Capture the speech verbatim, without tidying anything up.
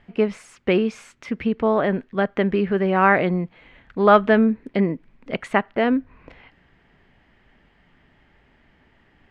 give space to people and let them be who they are and love them and accept them.